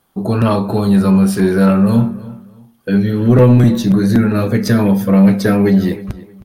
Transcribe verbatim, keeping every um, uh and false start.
kuko nta kubahiriza amasezerano biburamo ikiguzi runaka cyaba amafaranga cyangwa igihe.